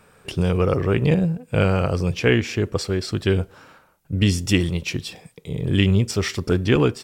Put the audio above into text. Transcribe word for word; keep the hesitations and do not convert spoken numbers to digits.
выражение, означающее по своей сути бездельничать, лениться что-то делать.